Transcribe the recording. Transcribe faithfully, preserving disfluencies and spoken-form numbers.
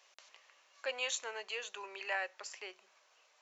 конечно надежду умиляет последний